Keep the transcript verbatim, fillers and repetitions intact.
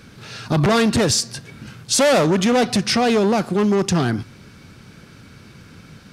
A blind test. Sir, would you like to try your luck one more time?